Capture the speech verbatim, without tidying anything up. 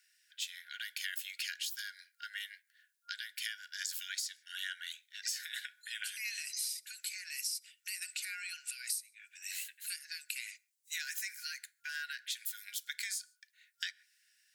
But you, I don't care if you catch them. I mean, I don't care that there's Vice in Miami. It's, you know. Careless, don't careless. Let them carry on vicing over there. I don't care. Yeah, I think like ban action films because.